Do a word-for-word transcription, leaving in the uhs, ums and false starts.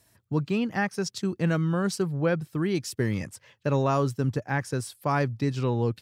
will gain access to an immersive Web three experience that allows them to access five digital locations